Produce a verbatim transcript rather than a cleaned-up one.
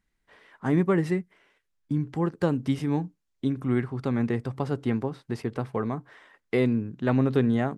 A mí me parece importantísimo incluir justamente estos pasatiempos, de cierta forma, en la monotonía